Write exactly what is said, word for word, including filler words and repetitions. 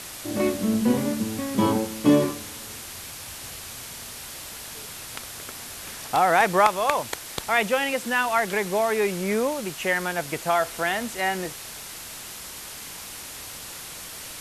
All right, bravo. All right, joining us now are Gregorio Yu, the chairman of Guitar Friends, and